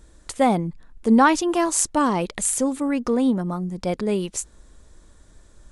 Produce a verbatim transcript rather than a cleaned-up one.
Then the nightingale spied a silvery gleam among the dead leaves.